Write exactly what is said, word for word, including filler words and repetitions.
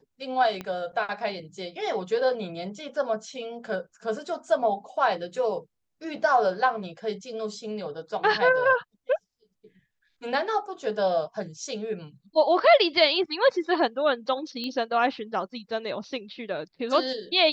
另外一个大开眼界，因为我觉得你年纪这么轻，可可是就这么快的就遇到了让你可以进入心流的状态的你难道不觉得很幸运吗？我我可以理解的意思，因为其实很多人终其一生都在寻找自己真的有兴趣的，比如说职业